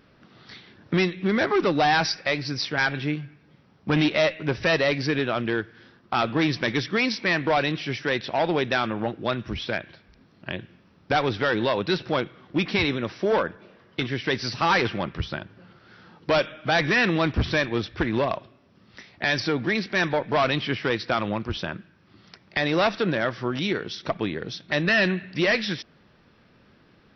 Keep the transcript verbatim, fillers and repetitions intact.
I mean, remember the last exit strategy when the, the Fed exited under uh, Greenspan? Because Greenspan brought interest rates all the way down to one percent. Right? That was very low. At this point, we can't even afford interest rates as high as one percent. But back then, one percent was pretty low. And so Greenspan brought interest rates down to one percent. And he left them there for years, a couple years. And then the exit